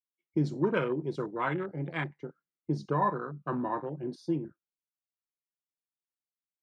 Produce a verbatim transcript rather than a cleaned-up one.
His widow is a writer and actor, his daughter a model and singer.